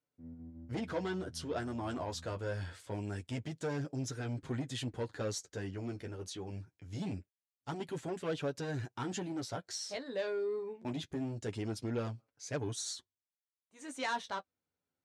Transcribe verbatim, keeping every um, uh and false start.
Willkommen zu einer neuen Ausgabe von Geh bitte, unserem politischen Podcast der jungen Generation Wien. Am Mikrofon für euch heute Angelina Sachs. Hello. Und ich bin der Clemens Müller. Servus. Dieses Jahr starten